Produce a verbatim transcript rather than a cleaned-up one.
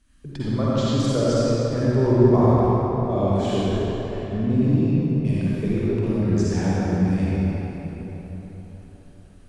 To the much discussed temple bop offshore, many and fatal planets have been named.